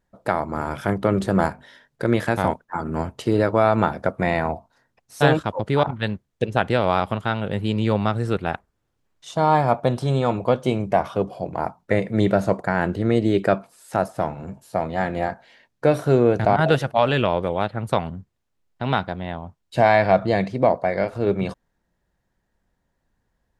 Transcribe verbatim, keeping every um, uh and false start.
กล่าวมาข้างต้นใช่ไหมก็มีแค่ครับสองอย่างเนาะที่เรียกว่าหมากับแมวซึ่งใช่ครับเพราะพี่ว่ามันเป็นเป็นสัตว์ที่แบบว่าค่อนข้างเป็นที่นิยมมากที่สุดแหละใช่ครับเป็นที่นิยมก็จริงแต่คือผมอะเป็นมีประสบการณ์ที่ไม่ดีกับสัตว์สองสองอย่างเนี้ยก็คือตอน อ่าโดยเฉพาะเลยเหรอแบบว่าทั้งสองทั้งหมากับแมวใช่ครับอย่างที่บอกไปก็คือมี